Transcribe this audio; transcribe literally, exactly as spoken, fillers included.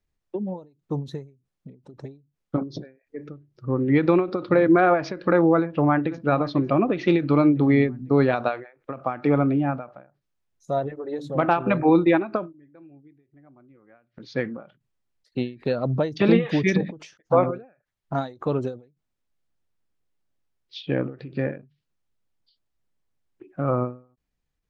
तुम और एक तुमसे ही, ये तो था ही। तुमसे, ये तो थोड़- ये दोनों तो थोड़े, मैं वैसे थोड़े वो वाले रोमांटिक ज्यादा रोमांटिक सुनता हूँ ना, तो इसीलिए तुरंत ये रोमांटिक दो याद आ गए, थोड़ा पार्टी वाला नहीं याद आ पाया। सारे बढ़िया बट सॉन्ग्स आपने भाई। बोल दिया ना, तो अब एकदम मूवी देखने का मन ही हो गया आज फिर से एक बार। ठीक है, अब भाई तुम चलिए फिर पूछो कुछ। एक हाँ और हो भाई। जाए। हाँ, एक और हो जाए भाई। चलो ठीक है। अ,